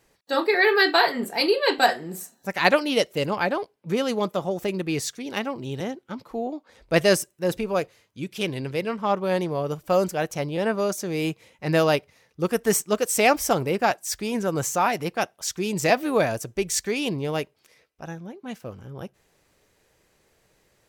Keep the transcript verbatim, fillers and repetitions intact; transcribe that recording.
Don't get rid of my buttons. I need my buttons. It's like, I don't need it thinner. I don't really want the whole thing to be a screen. I don't need it. I'm cool. But there's those people like, you can't innovate on hardware anymore. The phone's got a ten-year anniversary. And they're like, look at this. Look at Samsung. They've got screens on the side. They've got screens everywhere. It's a big screen. And you're like, but I like my phone. I like